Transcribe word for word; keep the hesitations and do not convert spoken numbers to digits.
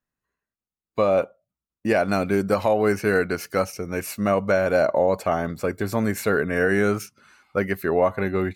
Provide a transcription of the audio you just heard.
But yeah, no, dude, the hallways here are disgusting. They smell bad at all times. Like, there's only certain areas. Like, if you're walking to go